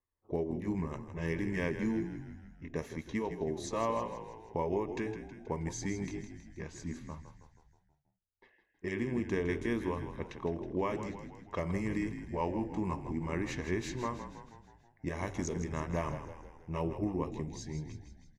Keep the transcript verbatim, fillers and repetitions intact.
kwa ujumla, na elimu ya juu itafikiwa kwa usawa kwa wote kwa misingi ya sifa. Elimu itaelekezwa katika ukuaji kamili wa utu na kuimarisha heshima ya haki za binadamu na uhuru wa kimsingi.